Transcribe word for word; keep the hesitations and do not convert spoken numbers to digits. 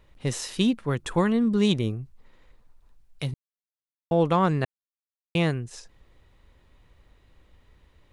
His feet were torn and bleeding, and he held on to his hands.